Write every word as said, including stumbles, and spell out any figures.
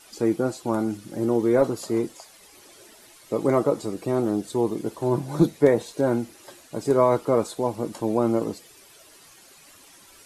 see this one and all the other sets, but when I got to the counter and saw that the coin was bashed in, I said, oh, I've got to swap it for one that was